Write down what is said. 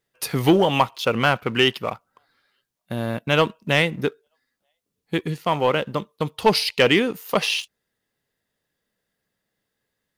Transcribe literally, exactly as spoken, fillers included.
två matcher med publik, va? Eh, nej, de, nej de, hur, hur fan var det? De, de torskade ju först